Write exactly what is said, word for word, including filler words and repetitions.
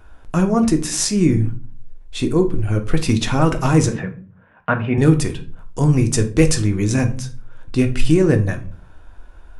I wanted to see you." She opened her pretty child eyes at him, and he noted, only to bitterly resent, the appeal in them.